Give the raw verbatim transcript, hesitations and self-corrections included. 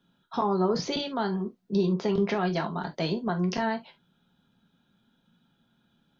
何老師問現正在油麻地問街